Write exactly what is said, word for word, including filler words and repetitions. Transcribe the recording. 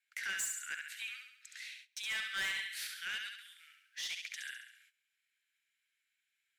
Podcast anfing, dir meinen Fragebogen schickte.